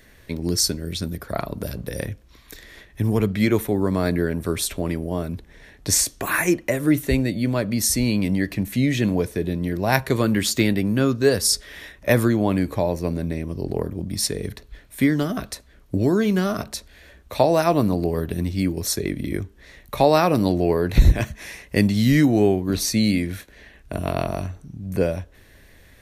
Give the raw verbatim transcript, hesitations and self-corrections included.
listeners in the crowd that day. And what a beautiful reminder in verse twenty-one. Despite everything that you might be seeing and your confusion with it and your lack of understanding, know this: everyone who calls on the name of the Lord will be saved. Fear not, worry not. Call out on the Lord and he will save you. Call out on the Lord and you will receive uh, the